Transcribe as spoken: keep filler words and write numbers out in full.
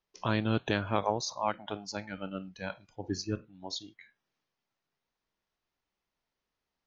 Eine der herausragenden Sängerinnen der improvisierten Musik.